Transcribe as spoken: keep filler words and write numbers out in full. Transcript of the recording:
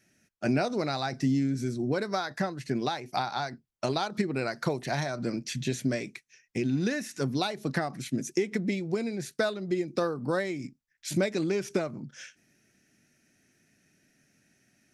Another one I like to use is, what have I accomplished in life? I, I a lot of people that I coach, I have them to just make a list of life accomplishments. It could be winning the spelling bee in third grade. Just make a list of them.